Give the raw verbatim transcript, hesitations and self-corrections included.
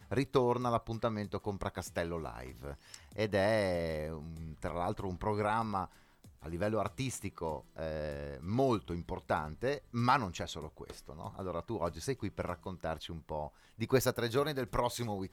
ritorna l'appuntamento Compra Castello Live ed è un, tra l'altro un programma a livello artistico eh, molto importante, ma non c'è solo questo, no? Allora tu oggi sei qui per raccontarci un po' di questa tre giorni del prossimo weekend.